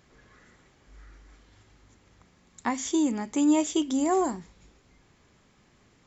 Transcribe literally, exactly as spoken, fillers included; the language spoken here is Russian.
афина ты не офигела